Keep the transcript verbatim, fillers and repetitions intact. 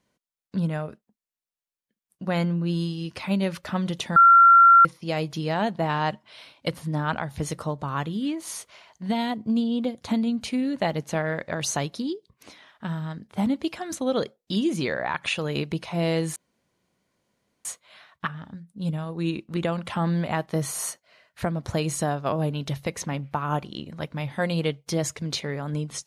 you know, when we kind of come to terms with the idea that it's not our physical bodies that need tending to, that it's our, our psyche, um, then it becomes a little easier actually, because, um, you know, we, we don't come at this from a place of, oh, I need to fix my body. Like my herniated disc material needs